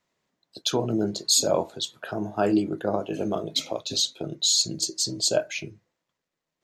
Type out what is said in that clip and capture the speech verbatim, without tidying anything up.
The tournament itself has become highly regarded among its participants since its inception.